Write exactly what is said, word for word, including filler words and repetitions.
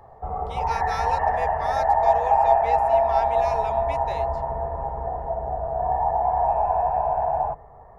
की अदालत में पाँच करोड़ सँ बेसी मामिला लंबित अछि।